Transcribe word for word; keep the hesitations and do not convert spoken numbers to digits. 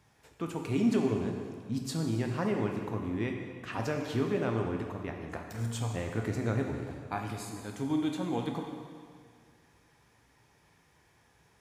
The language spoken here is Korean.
또 저 개인적으로는 이천이 년 한일 월드컵 이후에 가장 기억에 남을 월드컵이 아닐까. 그렇죠. 네, 그렇게 생각해 봅니다. 알겠습니다. 두 분도 참 월드컵